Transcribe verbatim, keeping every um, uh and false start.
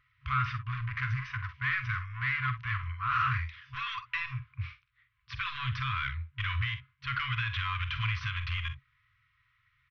Possibly because he said the fans have made up their mind. Well, and it's been a long time. You know, he took over that job in twenty seventeen and